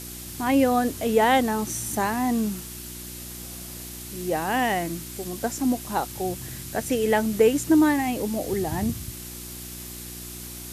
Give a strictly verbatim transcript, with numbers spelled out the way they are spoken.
Ngayon, ayan ang sun. Yan, pumunta sa mukha ko. Kasi ilang days naman ay umuulan.